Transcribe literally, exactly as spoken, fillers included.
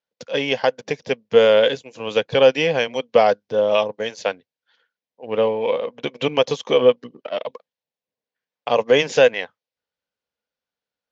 أي حد تكتب آه، اسمه في المذكرة دي هيموت بعد أربعين ثانية، ولو بد بدون ما تذكر ب أربعين ثانية.